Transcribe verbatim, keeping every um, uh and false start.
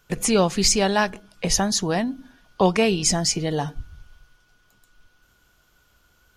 Bertsio ofizialak esan zuen hogei izan zirela.